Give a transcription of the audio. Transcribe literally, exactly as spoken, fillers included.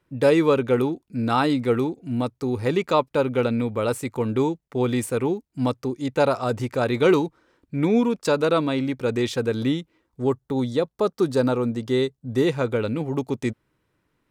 ಡೈವರ್ಗಳು, ನಾಯಿಗಳು ಮತ್ತು ಹೆಲಿಕಾಪ್ಟರ್ಗಳನ್ನು ಬಳಸಿಕೊಂಡು ಪೊಲೀಸರು ಮತ್ತು ಇತರ ಅಧಿಕಾರಿಗಳು ನೂರು ಚದರ ಮೈಲಿ ಪ್ರದೇಶದಲ್ಲಿ ಒಟ್ಟು ಎಪ್ಪತ್ತು ಜನರೊಂದಿಗೆ ದೇಹಗಳನ್ನು ಹುಡುಕುತ್ತಿದ್ದರು.